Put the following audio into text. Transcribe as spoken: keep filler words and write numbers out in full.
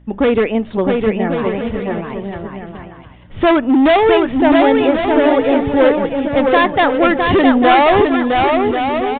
greater influence in their life. So knowing someone is so important. In fact, that word to know